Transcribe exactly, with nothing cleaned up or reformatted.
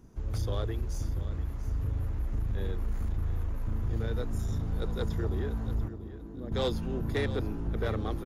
sightings, sightings, and you know that's that, that's really it. That's really it. Like I was well, camping about a month